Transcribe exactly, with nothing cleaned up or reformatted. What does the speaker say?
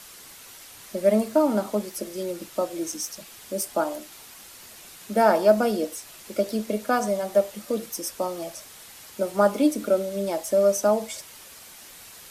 Наверняка он находится где-нибудь поблизости, в Испании. Да, я боец, и такие приказы иногда приходится исполнять. Но в Мадриде, кроме меня, целое сообщество.